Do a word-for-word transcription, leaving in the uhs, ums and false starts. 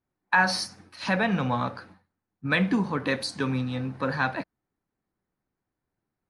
As Theben-Numak, Mentuhotep's dominion perhaps